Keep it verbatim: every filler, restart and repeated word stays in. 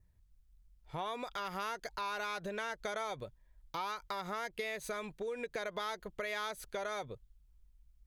हम अहाँक आराधना करब आ अहाँकेँ सम्पूर्ण करबाक प्रयास करब।